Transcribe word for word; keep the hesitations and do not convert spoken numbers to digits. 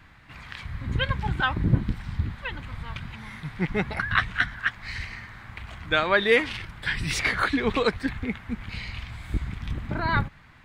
Тебе наползал. Тебе наползал. Да, Валерий? Так здесь как клёво. Прав.